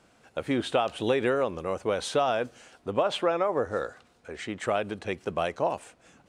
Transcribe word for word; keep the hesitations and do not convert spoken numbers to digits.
A few stops later on the northwest side, the bus ran over her as she tried to take the bike off.